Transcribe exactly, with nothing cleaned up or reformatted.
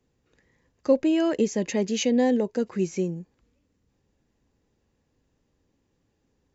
Kopi O IS A Traditional Local Cuisine